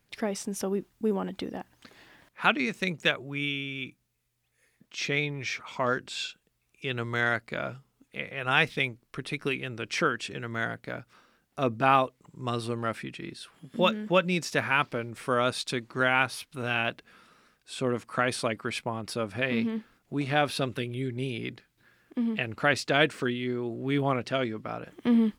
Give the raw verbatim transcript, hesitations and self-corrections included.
Christ. And so we, we want to do that. How do you think that we change hearts in America, and I think particularly in the church in America, about Muslim refugees? What mm-hmm. what needs to happen for us to grasp that sort of Christ-like response of, hey, mm-hmm. we have something you need, mm-hmm. and Christ died for you. We want to tell you about it. Mm-hmm.